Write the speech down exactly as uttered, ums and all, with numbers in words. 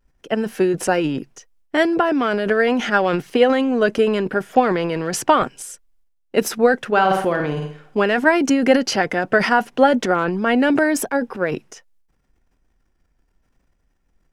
and the foods I eat, and by monitoring how I'm feeling, looking, and performing in response. It's worked well for me. Whenever I do get a checkup or have blood drawn, my numbers are great.